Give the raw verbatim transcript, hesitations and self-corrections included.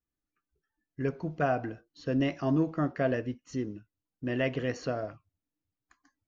Le coupable, ce n'est en aucun cas la victime, mais l'agresseur.